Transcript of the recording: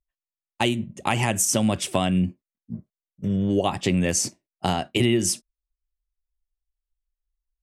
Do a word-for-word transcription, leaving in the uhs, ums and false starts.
I I had so much fun watching this. Uh, it is